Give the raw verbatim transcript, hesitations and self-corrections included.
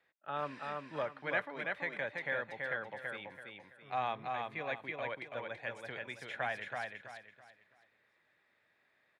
Um, um, look, whenever we whenever pick we a pick terrible, a terrible, terrible theme, theme um, um, I feel like we owe it to the Litheads to at least try to try to.